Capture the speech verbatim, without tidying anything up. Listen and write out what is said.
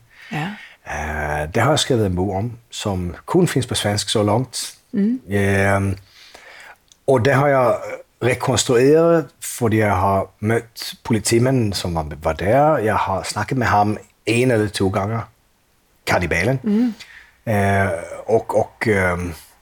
Ja. Uh, det har jeg skrevet en bog om, som kun finns på svensk så langt. Mm. Uh, og det har jeg rekonstrueret, fordi jeg har mødt politimanden, som var, var der. Jeg har snakket med ham en eller to gange, kannibalen. Mm. Uh, og og uh,